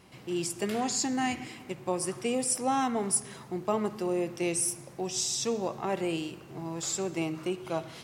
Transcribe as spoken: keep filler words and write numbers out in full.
īstenošanai ir pozitīvs lēmums, un pamatojoties uz šo arī šodien tika